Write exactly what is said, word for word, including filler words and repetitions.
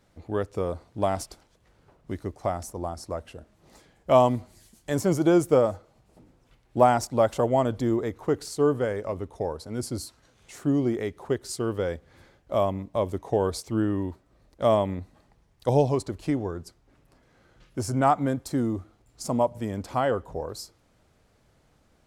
We're at the last week of class, the last lecture. Um, and since it is the last lecture, I want to do a quick survey of the course. And this is truly a quick survey um, of the course through um, a whole host of keywords. This is not meant to sum up the entire course.